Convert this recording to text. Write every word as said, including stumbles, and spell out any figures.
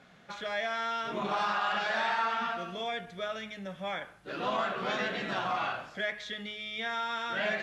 The Lord dwelling in the heart. The Lord dwelling in the heart. Prekshaniya.